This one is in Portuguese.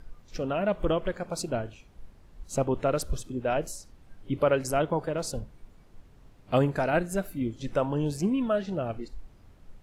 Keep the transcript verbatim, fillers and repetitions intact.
questionar a própria capacidade, sabotar as possibilidades e paralisar qualquer ação. Ao encarar desafios de tamanhos inimagináveis,